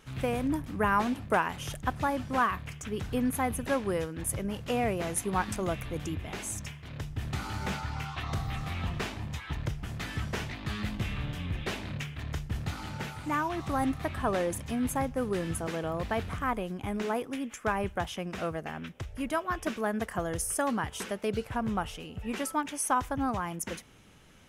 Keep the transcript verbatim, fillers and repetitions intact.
thin, round brush, apply black to the insides of the wounds in the areas you want to look the deepest. Now we blend the colors inside the wounds a little by patting and lightly dry brushing over them. You don't want to blend the colors so much that they become mushy. You just want to soften the lines between.